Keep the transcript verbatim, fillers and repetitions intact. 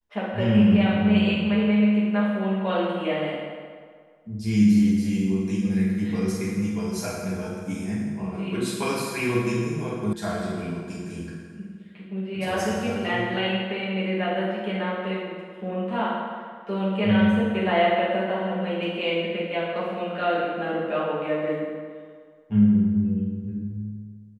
छप करके कि आपने हम्म। एक महीने में कितना फोन कॉल किया है। जी जी जी, वो तीन मिनट की कॉल्स कितनी कॉल्स आपने बात की हैं, और जी। कुछ कॉल्स फ्री होती थी और कुछ चार्जेबल होती थी। कि मुझे याद है जैसा कि था कि लैंडलाइन पे मेरे दादाजी के नाम पे फोन था, तो उनके नाम से हम्म बिल आया करता था हर महीने के एंड पे कि आपका फोन का इतना रुपया हो गया बिल। हम्म हम्म, हम्म।